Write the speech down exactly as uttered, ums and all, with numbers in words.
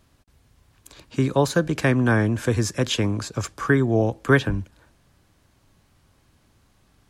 He also became known for his etchings of pre-war Britain.